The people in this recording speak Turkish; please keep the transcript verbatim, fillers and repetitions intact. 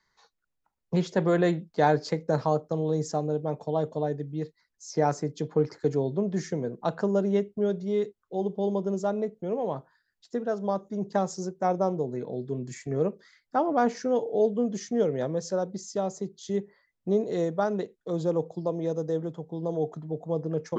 İşte böyle gerçekten halktan olan insanları ben kolay kolay da bir siyasetçi, politikacı olduğunu düşünmedim. Akılları yetmiyor diye olup olmadığını zannetmiyorum ama işte biraz maddi imkansızlıklardan dolayı olduğunu düşünüyorum. Ama ben şunu olduğunu düşünüyorum ya. Mesela bir siyasetçinin e, ben de özel okulda mı ya da devlet okulunda mı okudum okumadığına çok